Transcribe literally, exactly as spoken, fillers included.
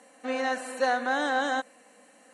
من السماء